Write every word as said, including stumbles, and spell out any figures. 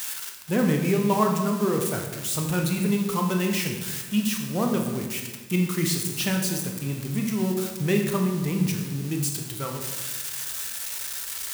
There may be a large number of factors, sometimes even in combination, each one of which increases the chances that the individual may come in danger in the midst of development.